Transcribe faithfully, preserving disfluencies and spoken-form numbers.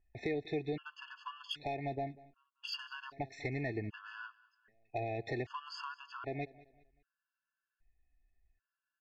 Kafeye oturdun, çıkarmadan yapmak senin elinde. Ee, telefonu sadece aramak